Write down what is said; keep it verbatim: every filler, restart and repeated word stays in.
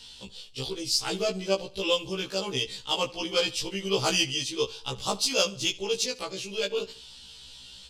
যখন এই সাইবার নিরাপত্তা লঙ্ঘনের কারণে আমার পরিবারের ছবিগুলো হারিয়ে গিয়েছিল আর ভাবছিলাম যে করেছে তাকে শুধু একবার